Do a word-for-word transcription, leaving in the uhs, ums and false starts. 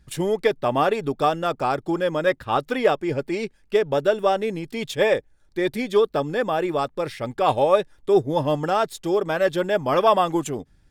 છું કે તમારી દુકાનના કારકુને મને ખાતરી આપી હતી કે બદલવાની નીતિ છે, તેથી જો તમને મારી વાત પર શંકા હોય, તો હું હમણાં જ સ્ટોર મેનેજરને મળવા માંગુ છું.